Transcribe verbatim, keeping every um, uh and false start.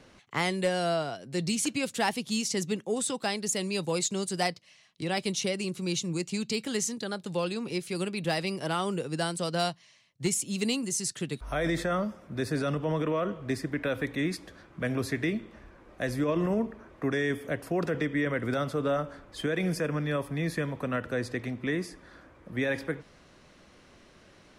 And uh, the D C P of Traffic East has been oh so kind to send me a voice note so that, you know, I can share the information with you. Take a listen, turn up the volume if you're going to be driving around Vidhan Soudha this evening. This is critical. Hi Disha, this is Anupam Agarwal, D C P Traffic East, Bangalore City. As we all know, today at four thirty p.m. at Vidhan Soudha, swearing in ceremony of new C M of Karnataka is taking place. We are expecting